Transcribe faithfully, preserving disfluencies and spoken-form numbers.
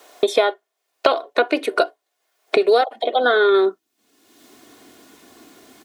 Indonesia tok, tapi juga di luar terkenal.